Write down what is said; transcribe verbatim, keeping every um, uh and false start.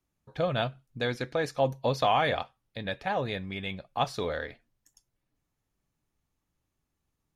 Ortona, there is a place called Ossaia, in Italian meaning ossuary.